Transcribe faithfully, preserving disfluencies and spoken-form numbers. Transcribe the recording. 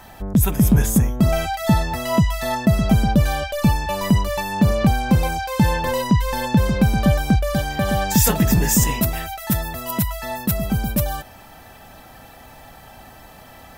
Something's missing. Something's missing.